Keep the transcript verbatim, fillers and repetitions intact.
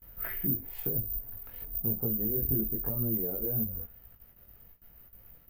Skjute. Og for det skjuter kan vi gjøre.